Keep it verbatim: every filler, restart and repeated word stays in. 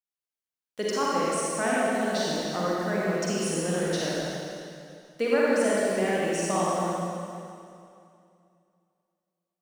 The topics, crime and punishment, are recurring motifs in literature. They represent humanity's fall.